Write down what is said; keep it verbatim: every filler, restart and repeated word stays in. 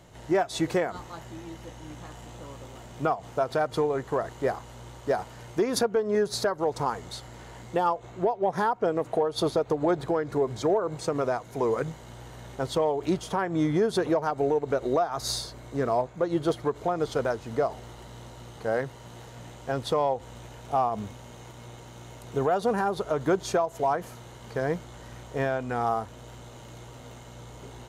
Yes, you can. It's not like you use it and you have to throw it away. No, that's absolutely correct. Yeah, yeah. These have been used several times. Now, what will happen, of course, is that the wood's going to absorb some of that fluid. And so each time you use it, you'll have a little bit less, you know, but you just replenish it as you go. Okay? And so um, the resin has a good shelf life. Okay? And uh,